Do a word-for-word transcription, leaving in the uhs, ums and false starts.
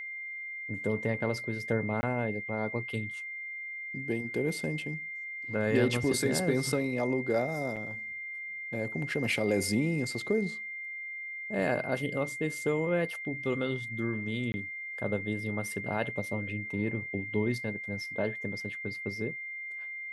Então tem aquelas coisas termais, aquela água quente. Bem interessante, hein? Daí E aí, eu tipo, lancei assim, vocês é, pensam em alugar, é, como que chama? Chalezinho, essas coisas? é, a gente, nossa intenção é, tipo, pelo menos dormir cada vez em uma cidade, passar um dia inteiro, ou dois, né, dependendo da cidade, porque tem bastante coisa a fazer.